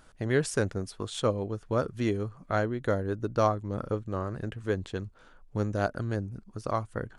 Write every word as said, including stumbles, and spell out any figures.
and your sentence will show with what view I regarded the dogma of non-intervention when that amendment was offered.